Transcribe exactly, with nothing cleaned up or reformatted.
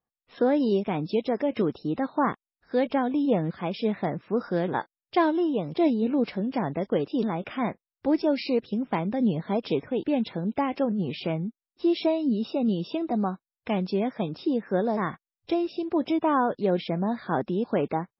所以感觉这个主题的话和赵丽颖还是很符合了。赵丽颖这一路成长的轨迹来看，不就是平凡的女孩只蜕变成大众女神，跻身一线女星的吗？感觉很契合了啊，真心不知道有什么好诋毁的。